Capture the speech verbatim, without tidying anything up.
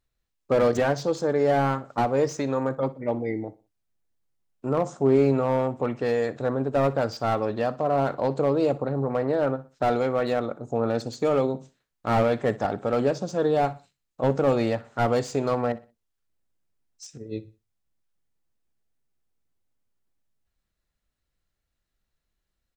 Pero ya eso sería a ver si no me toca lo mismo. No fui, no, porque realmente estaba cansado. Ya para otro día, por ejemplo, mañana, tal vez vaya al- con el sociólogo a ver qué tal. Pero ya eso sería otro día, a ver si no me... Sí,